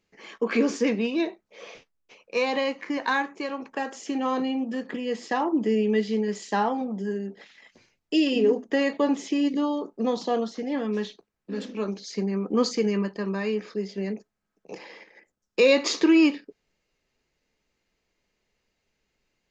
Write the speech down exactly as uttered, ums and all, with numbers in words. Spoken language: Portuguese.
O que eu sabia era que arte era um bocado sinónimo de criação, de imaginação, de... e o que tem acontecido, não só no cinema, mas, mas pronto, no cinema, no cinema também, infelizmente, é destruir.